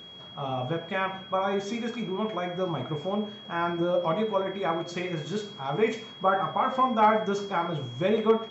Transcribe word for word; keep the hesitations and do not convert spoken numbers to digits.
uh, webcam, but I seriously do not like the microphone, and the audio quality I would say is just average. But apart from that, this cam is very good.